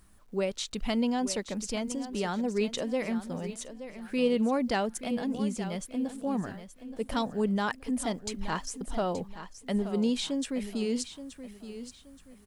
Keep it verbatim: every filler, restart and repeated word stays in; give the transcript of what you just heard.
which, depending on circumstances beyond the reach of their influence, created more doubts and uneasiness than the former. The Count would not consent to pass the Po, and the Venetians refused